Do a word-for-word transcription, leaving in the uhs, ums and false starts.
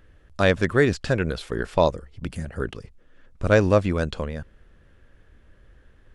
"I have the greatest tenderness for your father," he began hurriedly, "but I love you, Antonia."